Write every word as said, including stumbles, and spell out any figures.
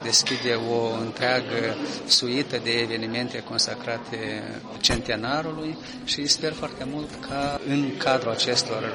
Deschide o întreagă suită de evenimente consacrate centenarului și sper foarte mult ca în cadrul acestor